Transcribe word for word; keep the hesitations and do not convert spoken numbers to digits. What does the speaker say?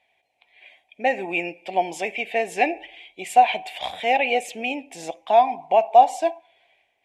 Ma d win n tlemẓit ifazen, iṣaḥ-d fexxir, yasmin, tzeqqa, baṭas.